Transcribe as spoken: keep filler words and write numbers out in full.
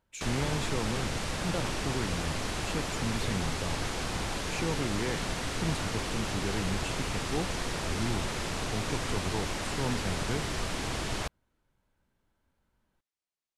중요한 시험을 한 달 앞두고 있는 취업 준비생입니다. 취업을 위해 큰 자격증 두 개를 이미 취득했고 이후 본격적으로 수험 생활을